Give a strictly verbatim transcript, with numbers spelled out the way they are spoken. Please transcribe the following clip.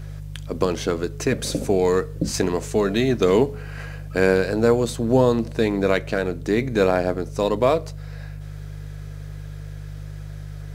a bunch of uh, tips for Cinema four D though, uh, and there was one thing that I kind of dig that I haven't thought about.